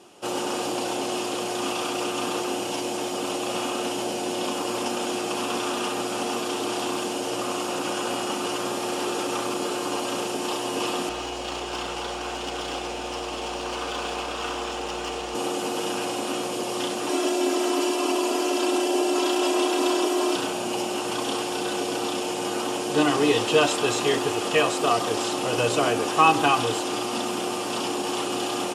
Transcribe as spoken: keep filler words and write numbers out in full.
I'm going to readjust this here because the tailstock is, or the sorry, the compound is